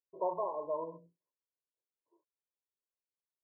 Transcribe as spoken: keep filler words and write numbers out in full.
có vợ rồi.